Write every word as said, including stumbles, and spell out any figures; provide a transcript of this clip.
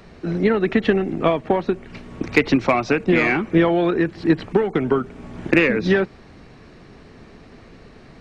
You know the kitchen uh, faucet? The kitchen faucet, yeah. Yeah, yeah, well, it's, it's broken, Bert. It is? Yes.